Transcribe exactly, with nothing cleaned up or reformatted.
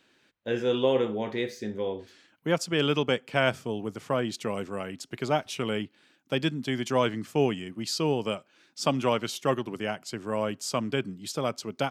There's a lot of what ifs involved. We have to be a little bit careful with the phrase driver aids, because actually they didn't do the driving for you. We saw that some drivers struggled with the active ride, some didn't. You still had to adapt